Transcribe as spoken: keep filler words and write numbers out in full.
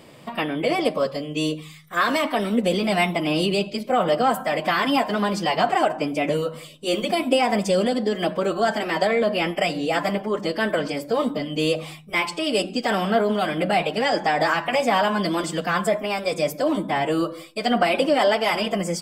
అక్కడ నుండి వెళ్ళిపోతుంది. ఆమె అక్కడ నుండి వెళ్ళిన వెంటనే ఈ వ్యక్తి స్పృహలోకి వస్తాడు. కానీ అతను మనిషిలాగా ప్రవర్తించాడు. ఎందుకంటే అతని చెవులోకి దూరిన పురుగు అతని మెదడులోకి ఎంటర్ అయ్యి అతన్ని పూర్తిగా కంట్రోల్ చేస్తూ ఉంటుంది. నెక్స్ట్ ఈ వ్యక్తి తను ఉన్న రూమ్ లో నుండి బయటికి వెళ్తాడు. అక్కడే చాలా మంది మనుషులు కాన్సర్ట్ ని ఎంజాయ్ చేస్తూ ఉంటారు. ఇతను బయటికి వెళ్ళగానే ఇతని